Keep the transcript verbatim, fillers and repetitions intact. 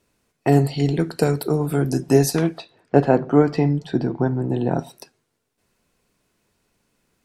And he looked out over the desert that had brought him to the woman he loved.